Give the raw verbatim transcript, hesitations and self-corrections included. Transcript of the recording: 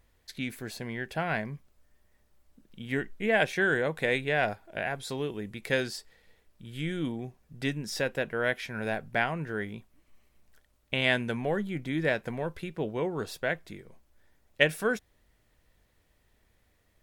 ask you for some of your time, you're, yeah, sure, okay, yeah, absolutely, because you didn't set that direction or that boundary, and the more you do that, the more people will respect you. At first,